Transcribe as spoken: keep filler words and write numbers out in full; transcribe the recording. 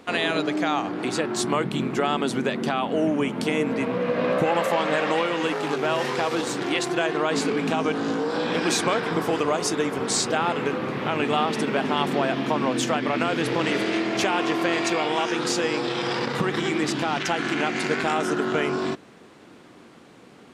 out of the car. He's had smoking dramas with that car all weekend. In qualifying, they had an oil leak in the valve covers. Yesterday in the race that we covered, it was smoking before the race had even started. It only lasted about halfway up Conrod Straight. But I know there's plenty of Charger fans who are loving seeing Cricky in this car, taking up to the cars that have been